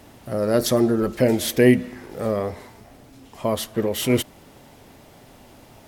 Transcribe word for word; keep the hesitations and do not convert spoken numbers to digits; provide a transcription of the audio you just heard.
Uh, that's under the Penn State uh, hospital system.